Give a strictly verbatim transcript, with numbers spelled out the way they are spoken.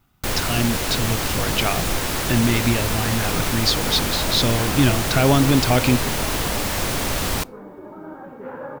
time to look for a job and maybe align that with resources. So, you know, Taiwan's been talking